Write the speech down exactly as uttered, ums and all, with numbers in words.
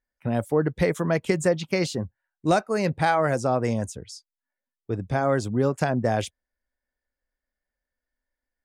Can I afford to pay for my kids' education? Luckily, Empower has all the answers. With Empower's real-time dashboard,